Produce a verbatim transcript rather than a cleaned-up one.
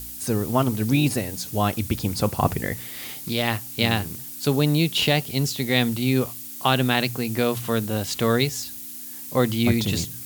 So one of the reasons why it became so popular. Yeah, yeah. Mm. So when you check Instagram, do you automatically go for the stories? Or do you just...